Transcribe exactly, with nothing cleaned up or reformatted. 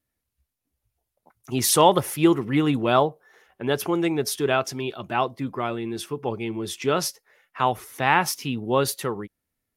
He saw the field really well, and that's one thing that stood out to me about Duke Riley in this football game was just how fast he was to react.